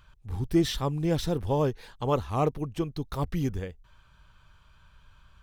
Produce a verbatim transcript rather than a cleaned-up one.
ভূতের সামনে আসার ভয় আমার হাড় পর্যন্ত কাঁপিয়ে দেয়।